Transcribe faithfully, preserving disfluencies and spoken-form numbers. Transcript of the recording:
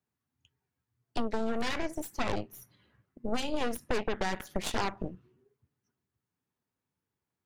In the United States, we use paperbacks for shopping.